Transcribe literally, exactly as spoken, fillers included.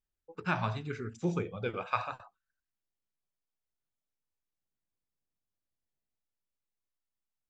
不太好听，就是土匪嘛，对吧？哈哈。